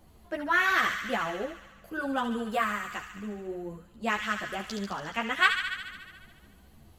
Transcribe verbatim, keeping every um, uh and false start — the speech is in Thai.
เป็นว่าเดี๋ยวคุณลุงลองดูยากับดูยาทากับยากินก่อนแล้วกันนะคะ